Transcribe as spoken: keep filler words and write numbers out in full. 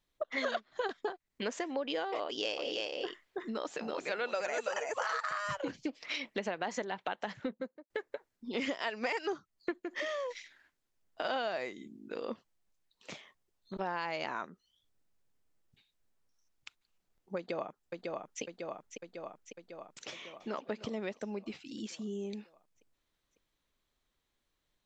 No se murió, yay. No se No murió, se lo murió, logré lo logré salvar. Le salvaste las patas. Al menos. Ay, no. Vaya. Voy yo, voy yo, Sí, voy yo, sí. voy yo, voy yo, voy yo. No, pues que la mía está muy difícil.